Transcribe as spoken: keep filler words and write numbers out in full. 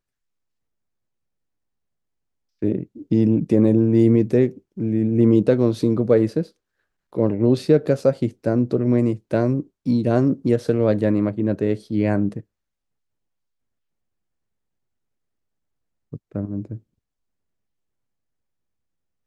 Sí, y tiene el límite, li- limita con cinco países, con Rusia, Kazajistán, Turkmenistán, Irán y Azerbaiyán. Imagínate, es gigante. Totalmente.